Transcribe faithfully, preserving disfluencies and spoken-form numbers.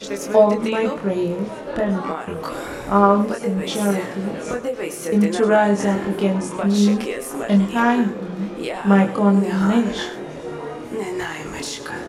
All my prayers, benefits, alms and charities seem to rise up against me and heighten my condemnation.